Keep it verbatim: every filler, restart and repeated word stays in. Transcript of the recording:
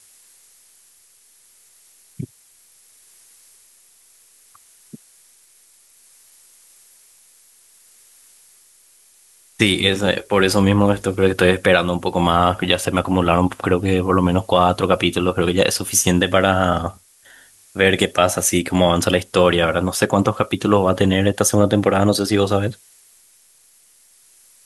Sí, es, eh, por eso mismo esto creo que estoy esperando un poco más, que ya se me acumularon, creo que por lo menos cuatro capítulos, creo que ya es suficiente para ver qué pasa, así cómo avanza la historia, ¿verdad? No sé cuántos capítulos va a tener esta segunda temporada, no sé si vos sabés.